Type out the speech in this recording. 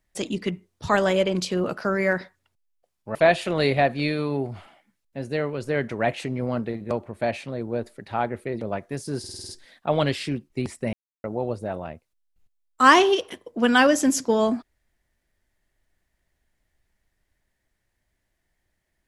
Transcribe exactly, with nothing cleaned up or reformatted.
that you could parlay it into a career. Professionally, have you, is there, was there a direction you wanted to go professionally with photography? You're like, this is, I want to shoot these things. Or what was that like? I, when I was in school,